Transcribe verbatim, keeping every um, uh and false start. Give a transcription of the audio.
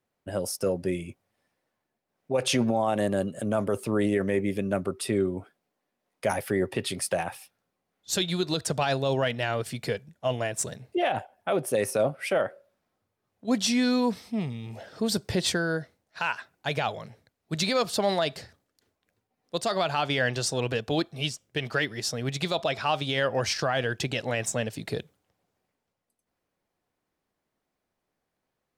he'll still be what you want in a, a number three or maybe even number two guy for your pitching staff. So you would look to buy low right now if you could on Lance Lynn? Yeah, I would say so. Sure. Would you, hmm, who's a pitcher? Ha, I got one. Would you give up someone like, we'll talk about Javier in just a little bit, but he's been great recently. Would you give up like Javier or Strider to get Lance Lynn if you could?